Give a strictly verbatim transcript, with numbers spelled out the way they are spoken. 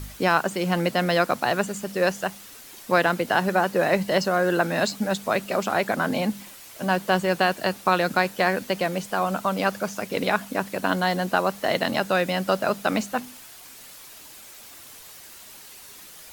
ja siihen, miten me jokapäiväisessä työssä voidaan pitää hyvää työyhteisöä yllä myös, myös poikkeusaikana, niin näyttää siltä, että, että paljon kaikkea tekemistä on, on jatkossakin ja jatketaan näiden tavoitteiden ja toimien toteuttamista.